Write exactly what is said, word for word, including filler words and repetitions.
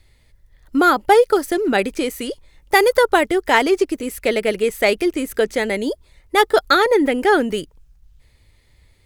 మా అబ్బాయి కోసం మడిచేసి, తనతో పాటు కాలేజీకి తీసుకెళ్లగలిగే సైకిల్ తీసుకొచ్చానని నాకు ఆనందంగా ఉంది.